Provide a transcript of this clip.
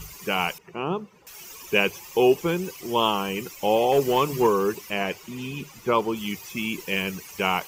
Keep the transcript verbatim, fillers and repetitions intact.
dot com. That's open line, all one word, at E W T N dot